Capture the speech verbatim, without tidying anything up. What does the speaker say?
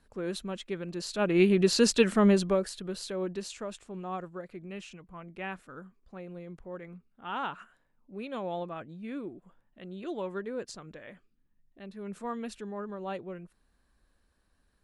Clues much given to study, he desisted from his books to bestow a distrustful nod of recognition upon Gaffer, plainly importing, "Ah, we know all about you, and you'll overdo it someday," and to inform Mister Mortimer Lightwood and